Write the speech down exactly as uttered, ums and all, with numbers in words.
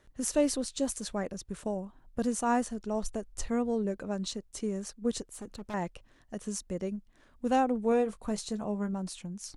His face was just as white as before, but his eyes had lost that terrible look of unshed tears which had set her back, at his bidding, without a word of question or remonstrance.